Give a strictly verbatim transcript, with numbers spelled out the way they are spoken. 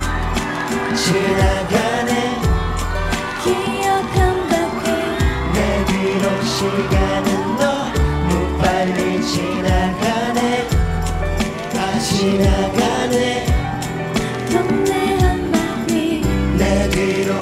지나가네 기억 한 바퀴 내 뒤로 시간은 너무 빨리 지나가네 다 지나가네 동네 한 바퀴 내 뒤로